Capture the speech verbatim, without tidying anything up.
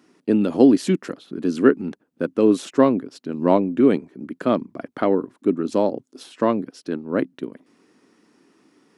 In the Holy Sutras it is written that those strongest in wrongdoing can become, by power of good resolve, the strongest in right doing.